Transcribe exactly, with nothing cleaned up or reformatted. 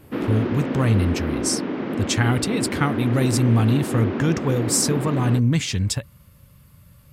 Poor with brain injuries. The charity is currently raising money for a Goodwill Silver Lining mission to